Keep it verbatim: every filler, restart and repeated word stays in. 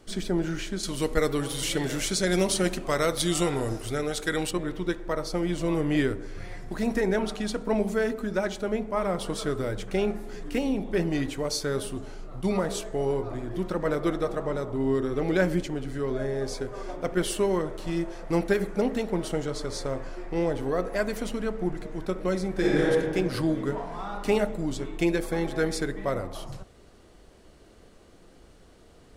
O sistema de justiça, os operadores do sistema de justiça ainda não são equiparados e isonômicos, né? Nós queremos, sobretudo, equiparação e isonomia, porque entendemos que isso é promover a equidade também para a sociedade. Quem, quem permite o acesso do mais pobre, do trabalhador e da trabalhadora, da mulher vítima de violência, da pessoa que não, teve, não tem condições de acessar um advogado, é a Defensoria Pública. Portanto, nós entendemos que quem julga, quem acusa, quem defende devem ser equiparados.